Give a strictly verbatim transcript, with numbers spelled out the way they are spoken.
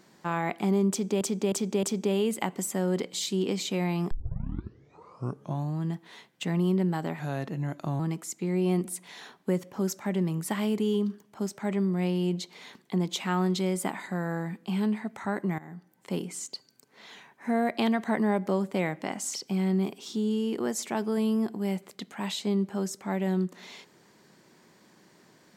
And in today, today, today, today's episode, she is sharing her own journey into motherhood and her own experience with postpartum anxiety, postpartum rage, and the challenges that her and her partner faced. Her and her partner are both therapists, and he was struggling with depression postpartum.